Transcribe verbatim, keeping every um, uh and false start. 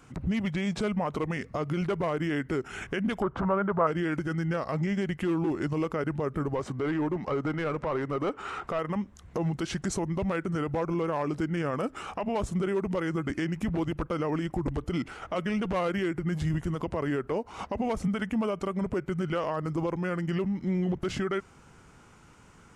നീ വിജയിച്ചാൽ മാത്രമേ അഖിലിന്റെ ഭാര്യയായിട്ട് എൻ്റെ കൊച്ചുമകന്റെ ഭാര്യയായിട്ട് ഞാൻ നിന്നെ അംഗീകരിക്കുകയുള്ളൂ എന്നുള്ള കാര്യം പറഞ്ഞിട്ടുണ്ട്. വസുന്ധരയോടും അത് തന്നെയാണ് പറയുന്നത്. കാരണം മുത്തശ്ശിക്ക് സ്വന്തമായിട്ട് നിലപാടുള്ള ഒരാൾ തന്നെയാണ്. അപ്പോൾ വസുന്ധരയോടും പറയുന്നുണ്ട്, എനിക്ക് ബോധ്യപ്പെട്ടല്ല അവൾ ഈ കുടുംബത്തിൽ അഖിലിന്റെ ഭാര്യയായിട്ട് തന്നെ ജീവിക്കുന്നൊക്കെ പറയട്ടോ. അപ്പോൾ വസുന്ധരയ്ക്കും അത് അത്ര അങ്ങനെ പറ്റുന്നില്ല. ആനന്ദവർമ്മയാണെങ്കിലും മുത്തശ്ശിയുടെ